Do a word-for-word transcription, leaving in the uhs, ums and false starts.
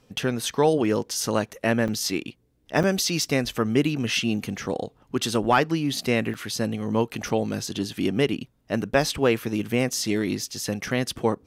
and turn the scroll wheel to select M M C. M M C stands for MIDI Machine Control, which is a widely used standard for sending remote control messages via MIDI, and the best way for the Advanced series to send transport